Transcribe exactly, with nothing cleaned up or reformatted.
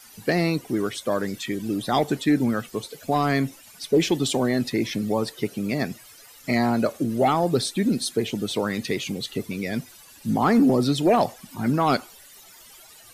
bank. We were starting to lose altitude when we were supposed to climb. Spatial disorientation was kicking in. And while the student's spatial disorientation was kicking in, mine was as well. I'm not